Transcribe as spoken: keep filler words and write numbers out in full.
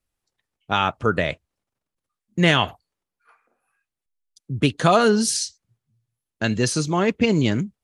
uh, per day. Now, because, and this is my opinion,